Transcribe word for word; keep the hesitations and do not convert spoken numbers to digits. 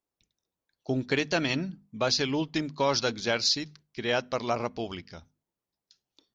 Concretament, va ser l'últim cos d'exèrcit creat per la República.